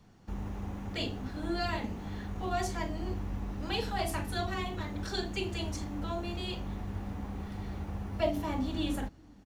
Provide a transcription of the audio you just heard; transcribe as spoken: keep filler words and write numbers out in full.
ติดเพื่อนเพราะว่าฉันไม่เคยซักเสื้อผ้าให้มันคือจริงๆฉันก็ไม่ได้เป็นแฟนที่ดีสัก